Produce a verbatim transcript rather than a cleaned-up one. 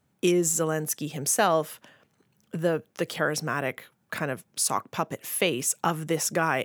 is Zelensky himself the the charismatic kind of sock puppet face of this guy?